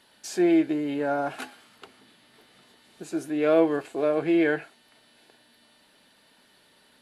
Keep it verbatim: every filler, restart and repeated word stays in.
See the uh, this is the overflow here.